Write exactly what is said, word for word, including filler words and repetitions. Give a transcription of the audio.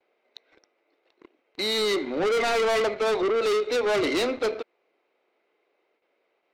ఈ మూడు నాలుగు వాళ్ళంతో గురువులు అయితే వాళ్ళు ఏం తత్వం